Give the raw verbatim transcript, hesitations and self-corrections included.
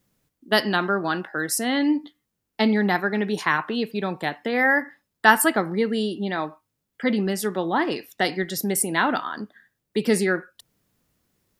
that number one person and you're never going to be happy if you don't get there, that's like a really, you know, pretty miserable life that you're just missing out on because you're